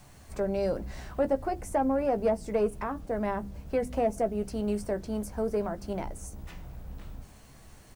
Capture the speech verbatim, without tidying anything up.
Afternoon. With a quick summary of yesterday's aftermath, here's K S W T News thirteen's Jose Martinez.